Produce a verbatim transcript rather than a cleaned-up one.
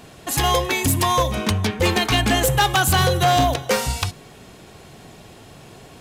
Es lo mismo, dime qué te está pasando.